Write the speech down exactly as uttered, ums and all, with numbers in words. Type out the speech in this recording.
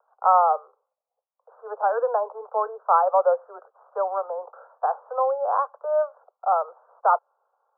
Um, she retired in nineteen forty-five, although she would still remain professionally active. Um, stopped